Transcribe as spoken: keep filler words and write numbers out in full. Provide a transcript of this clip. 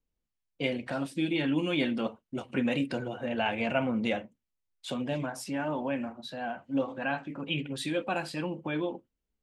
El Call of Duty, el uno y el dos, los primeritos, los de la Guerra Mundial, son demasiado buenos. O sea, los gráficos, inclusive para hacer un juego